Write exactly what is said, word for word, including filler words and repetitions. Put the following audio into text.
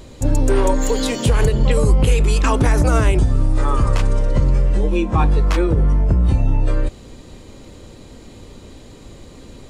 Girl, what you trying to do? K B out past nine. Uh, what we about to do?